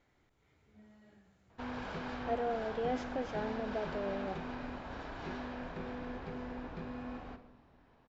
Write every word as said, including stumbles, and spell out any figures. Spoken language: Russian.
Орел и решка, Жанна Бадоева.